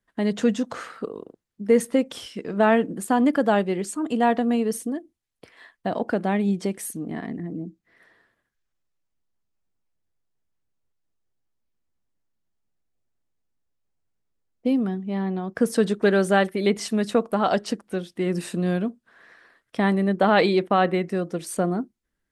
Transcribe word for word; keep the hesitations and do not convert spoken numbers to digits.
Hani çocuk destek ver, sen ne kadar verirsen ileride meyvesini e, o kadar yiyeceksin yani hani. Değil mi? Yani o kız çocukları özellikle iletişime çok daha açıktır diye düşünüyorum. Kendini daha iyi ifade ediyordur sana.